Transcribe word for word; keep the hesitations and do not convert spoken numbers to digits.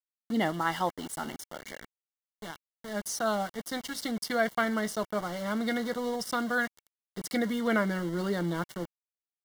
you know, my healthy sun exposure. Yeah, it's uh, it's interesting too. I find myself, if I am going to get a little sunburn, it's going to be when I'm in a really unnatural